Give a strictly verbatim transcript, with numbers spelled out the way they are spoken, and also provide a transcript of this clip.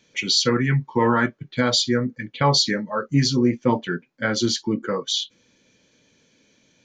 such as sodium, chloride, potassium, and calcium are easily filtered, as is glucose.